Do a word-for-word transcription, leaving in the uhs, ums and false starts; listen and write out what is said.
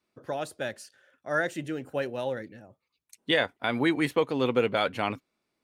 prospects are actually doing quite well right now. Yeah, and we we spoke a little bit about Jonathan